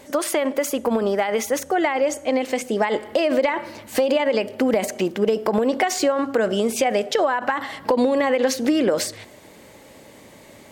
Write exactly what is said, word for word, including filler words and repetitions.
docentes y comunidades escolares en el Festival EBRA, Feria de Lectura, Escritura y Comunicación, provincia de Choapa, comuna de Los Vilos.